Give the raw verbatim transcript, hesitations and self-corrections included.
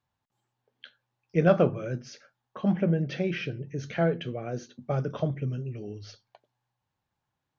In other words, complementation is characterized by the complement laws.